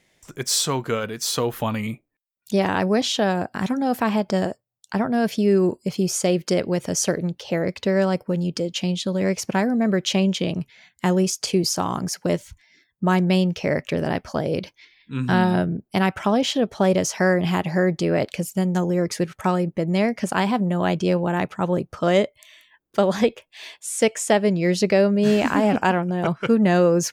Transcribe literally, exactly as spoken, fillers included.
It's so good. It's so funny. Yeah, I wish, uh, I don't know if I had to, I don't know if you if you saved it with a certain character, like when you did change the lyrics, but I remember changing at least two songs with my main character that I played. Mm-hmm. Um, and I probably should have played as her and had her do it, because then the lyrics would have probably been there, because I have no idea what I probably put. But like six, seven years ago, me, I have, I don't know. Who knows